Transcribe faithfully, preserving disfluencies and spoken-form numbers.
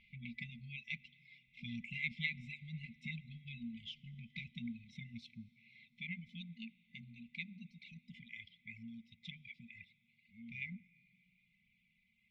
عامل كده جوه الاكل، فتلاقي في اجزاء منها كتير جوه الشوربه بتاعت اللسان المسلوق. فانا بفضل ان الكبده تتحط في الاخر، يعني تتشوح في الاخر، فاهم؟